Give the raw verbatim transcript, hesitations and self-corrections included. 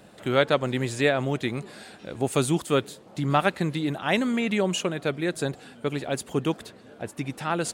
gehört habe und die mich sehr ermutigen, wo versucht wird, die Marken, die in einem Medium schon etabliert sind, wirklich als Produkt, als digitales